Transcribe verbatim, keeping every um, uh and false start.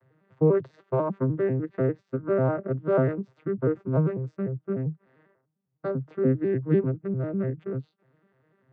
which is far from being the case today, are at variance through both loving the same thing and through the agreement in their natures.